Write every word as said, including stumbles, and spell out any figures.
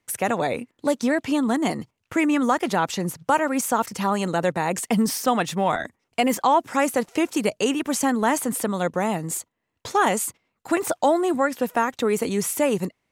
getaway, like European linen, premium luggage options, buttery soft Italian leather bags, and so much more. And is all priced at fifty to eighty percent less than similar brands. Plus, Quince only works with factories that use safe and